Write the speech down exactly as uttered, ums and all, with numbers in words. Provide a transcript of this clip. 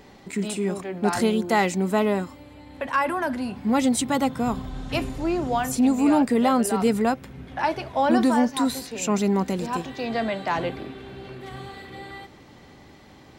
Culture, notre héritage, nos valeurs. Moi, je ne suis pas d'accord. Si nous voulons que l'Inde se développe, nous devons tous changer de mentalité.